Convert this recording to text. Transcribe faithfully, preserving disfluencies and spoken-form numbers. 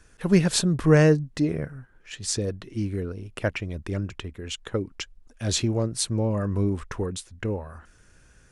"Shall we have some bread, dear?" she said eagerly, catching at the undertaker's coat, as he once more moved towards the door.